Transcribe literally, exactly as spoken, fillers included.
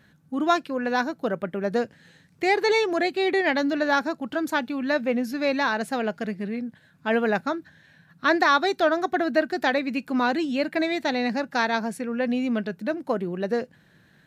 உருவாக்கியுள்ளதாக கூறப்பட்டுள்ளது. தேர்தலில் முறைகேடு நடந்துள்ளதாக குற்றம் சாட்டியுள்ள வெனிசுவேலா அரச வழக்கறிஞரின் அலுவலகம் அந்த அவை தொடங்கப்படுவதற்கு தடை விதிக்குமாறு ஏற்கனவே தலைநகர் காராகஸில் உள்ள நீதிமன்றத்திடம் கோரியுள்ளது.